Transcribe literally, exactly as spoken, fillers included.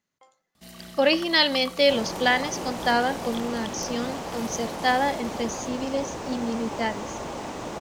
Originalmente los planes contaban con una acción concertada entre civiles y militares.